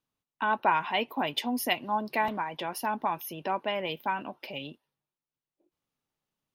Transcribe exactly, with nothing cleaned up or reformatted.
亞爸喺葵涌石安街買左三磅士多啤梨返屋企